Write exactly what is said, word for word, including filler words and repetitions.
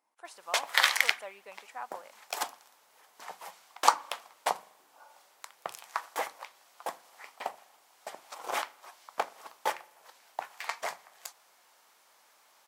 First of all, what clothes are you going to travel in?